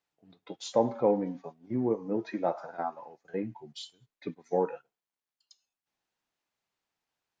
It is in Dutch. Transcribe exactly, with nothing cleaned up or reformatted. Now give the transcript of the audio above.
om de totstandkoming van nieuwe multilaterale overeenkomsten te bevorderen.